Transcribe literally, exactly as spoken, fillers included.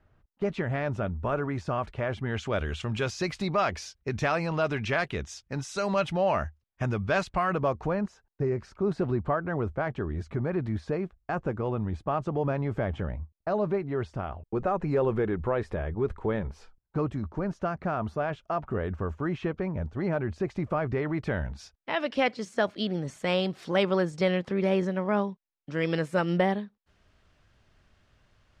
Get your hands on buttery soft cashmere sweaters from just sixty bucks, Italian leather jackets, and so much more. And the best part about Quince, they exclusively partner with factories committed to safe, ethical, and responsible manufacturing. Elevate your style without the elevated price tag with Quince. Go to quince.com slash upgrade for free shipping and three sixty-five day returns. Ever catch yourself eating the same flavorless dinner three days in a row? Dreaming of something better?